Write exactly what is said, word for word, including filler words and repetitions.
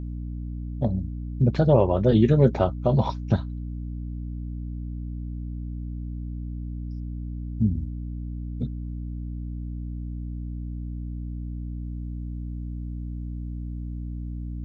어, 한번 찾아봐봐. 나 이름을 다 까먹었다. 음,